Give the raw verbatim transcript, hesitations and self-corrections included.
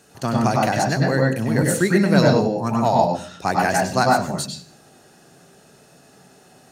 on Podcast Network, and we are free and available on all podcasting platforms.